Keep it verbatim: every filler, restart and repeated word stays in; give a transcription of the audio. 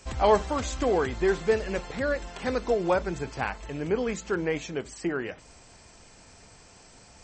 Our first story, there's been an apparent chemical weapons attack in the Middle Eastern nation of Syria.